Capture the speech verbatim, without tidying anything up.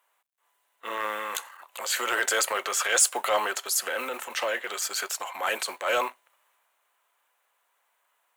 Ich würde jetzt erstmal das Restprogramm jetzt bis zum Ende von Schalke, das ist jetzt noch Mainz und Bayern.